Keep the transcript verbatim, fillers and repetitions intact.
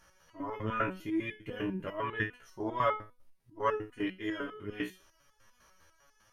Haben Sie denn damit vor?, wollte er wissen.